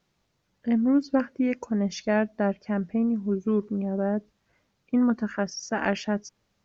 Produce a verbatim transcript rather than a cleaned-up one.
امروز وقتی یک کنشگر در کمپینی حضور می‌یابد، این متخصص ارشد